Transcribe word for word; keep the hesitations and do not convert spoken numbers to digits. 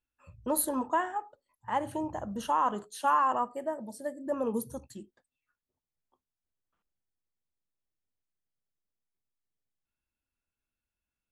نص المكعب، عارف انت، بشعرة شعرة كده بسيطة جدا من جوزة الطيب.